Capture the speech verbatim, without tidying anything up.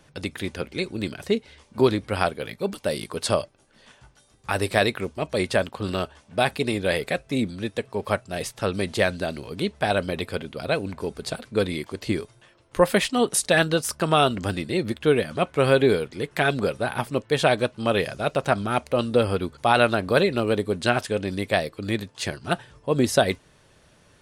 अधिकृतहरूले उनीमाथि गोली प्रहार गरेको बताइएको छ। आधिकारिक रूपमा पहिचान खुल्न बाँकी नै रहेका ती मृतकको घटनास्थलमै ज्यान जानु अघि प्यारामेडिकहरूद्वारा उनको उपचार गरिएको थियो। प्रोफेसनल स्ट्यान्डर्ड्स कमान्ड भनिने भिक्टोरियामा प्रहरीहरूले काम गर्दा आफ्नो पेशागत मर्यादा तथा मापदण्डहरू पालना गरे नगरेको जाँच गर्ने निकायको निरीक्षणमा होमिसाइड